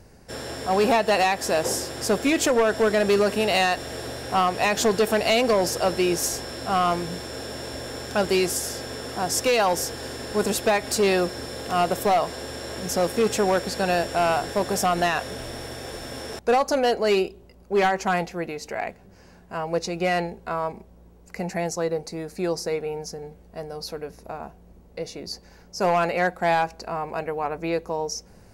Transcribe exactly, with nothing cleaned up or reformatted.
Uh, we had that access. So future work, we're going to be looking at um, actual different angles of these um, of these uh, scales with respect to uh, the flow. And so future work is going to uh, focus on that. But ultimately, we are trying to reduce drag, um, which again um, can translate into fuel savings and, and those sort of uh, issues. So on aircraft, um, underwater vehicles,